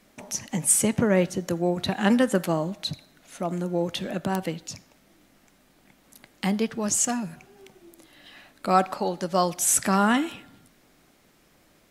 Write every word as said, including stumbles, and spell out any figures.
and separated the water under the vault from the water above it. And it was so. God called the vault sky,